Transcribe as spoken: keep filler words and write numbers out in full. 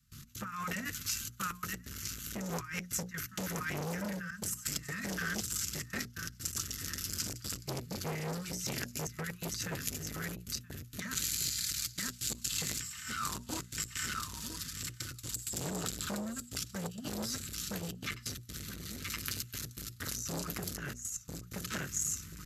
found it, found it, and why it's different, why you're not sick, not sick, not sick. Okay, let me see if he's ready to, he's ready to, yep, yep. Okay, so, so, put on a plate, plate. So look at this, look at this.